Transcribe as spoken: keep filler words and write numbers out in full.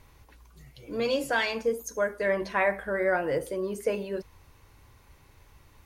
Many scientists work their entire career on this, and you say you have